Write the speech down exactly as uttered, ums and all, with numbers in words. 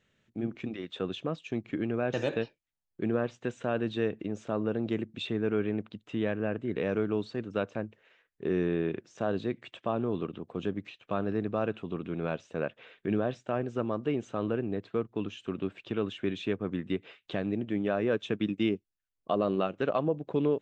Mümkün değil, çalışmaz. Çünkü üniversite Sebep? üniversite sadece insanların gelip bir şeyler öğrenip gittiği yerler değil. Eğer öyle olsaydı zaten e, sadece kütüphane olurdu. Koca bir kütüphaneden ibaret olurdu üniversiteler. Üniversite aynı zamanda insanların network oluşturduğu, fikir alışverişi yapabildiği, kendini dünyaya açabildiği alanlardır. Ama bu konu